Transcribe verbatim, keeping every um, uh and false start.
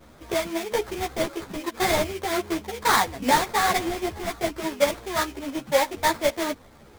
Tremenda tinha feito sentido para ele, então eu fui com calma. Nessa hora eu já tinha feito uns dez quilômetros e pouco e passei pelo